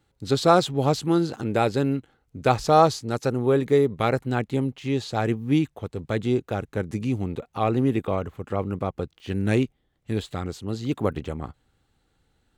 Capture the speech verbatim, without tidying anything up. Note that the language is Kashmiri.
زٕساس وُہ ہَس منٛز انٛدازن دہَ ساس نژن وٲلۍ گٔیہِ بھارت ناٹیم چہِ سارِوٕے کھۄتہٕ بجہِ کارکردٕگی ہُنٛد عالمی رِکارڈ پھٕٹراونہٕ باپتھ چِننے، ہِنٛدُستانس منٛز اِکہٕ وٹہٕ جمع۔